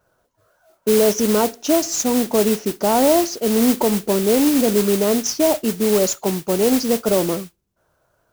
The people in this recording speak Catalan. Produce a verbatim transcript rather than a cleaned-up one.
Les imatges són codificades en un component de luminància i dues components de croma.